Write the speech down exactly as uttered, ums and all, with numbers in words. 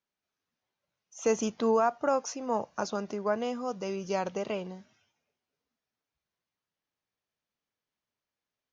Se sitúa próximo a su antiguo anejo de Villar de Rena.